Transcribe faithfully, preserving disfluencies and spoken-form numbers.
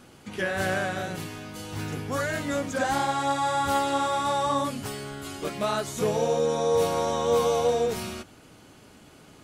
Can to bring her down, but my soul